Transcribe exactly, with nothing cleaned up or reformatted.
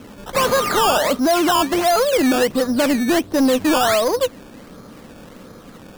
But of course, those aren't the only motives that exist in this world.